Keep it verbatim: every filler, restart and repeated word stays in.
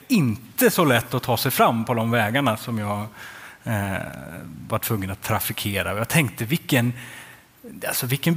inte så lätt att ta sig fram på de vägarna som jag eh, var tvungen att trafikera. Jag tänkte vilken, alltså vilken